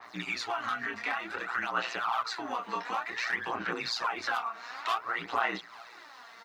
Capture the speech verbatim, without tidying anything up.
In his one hundredth game for the Cronulla Sharks for what looked like a trip on Billy Slater, but replayed